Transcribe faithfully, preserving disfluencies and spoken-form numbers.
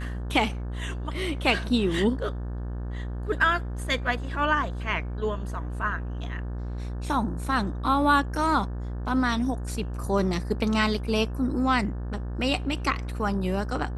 แขกแขกหิวก็คุณอ้อเซตไว้ที่เท่าไหร่แขกรวมสองฝั่งเนี่ยสองฝั่งอ้อว่าก็ประมาณหกสิบคนนะคือเป็นงานเล็กๆคุณอ้วนแบบไม่ไม่กะทวนเยอะก็แบบ